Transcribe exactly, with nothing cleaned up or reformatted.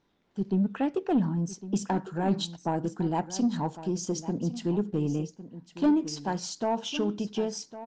The Democratic Alliance is outraged by the collapsing healthcare system in Tswelopele. Clinics face staff shortages,